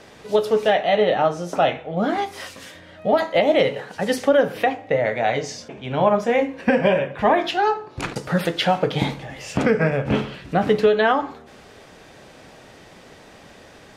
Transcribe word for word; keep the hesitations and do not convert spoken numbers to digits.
What's with that edit? I was just like, what? What edit? I just put an effect there, guys. You know what I'm saying? Cry chop? It's a perfect chop again, guys. Nothing to it now.